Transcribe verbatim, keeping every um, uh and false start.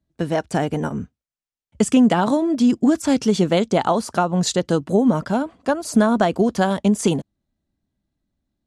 Wettbewerb teilgenommen. Es ging darum, die urzeitliche Welt der Ausgrabungsstätte Bromacker ganz nah bei Gotha in Szene